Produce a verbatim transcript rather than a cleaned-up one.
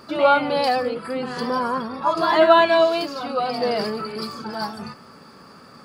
You a Merry Christmas. I wanna wish you a Merry Christmas.